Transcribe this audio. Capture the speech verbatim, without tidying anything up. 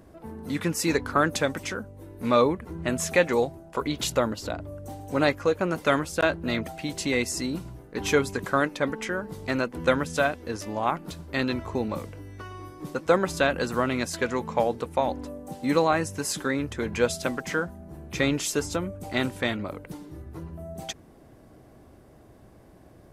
You can see the current temperature, mode, and schedule for each thermostat. When I click on the thermostat named P T A C, it shows the current temperature and that the thermostat is locked and in cool mode. The thermostat is running a schedule called default. Utilize this screen to adjust temperature, change system, and fan mode.